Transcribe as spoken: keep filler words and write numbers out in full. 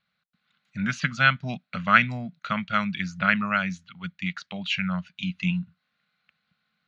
In this example, a vinyl compound is dimerized with the expulsion of ethene.